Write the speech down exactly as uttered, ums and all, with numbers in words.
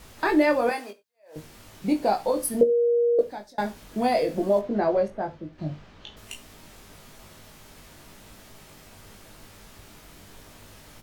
A na-ewere Niger dịka otu n'ime kacha nwee ekpomọkụ na West Africa.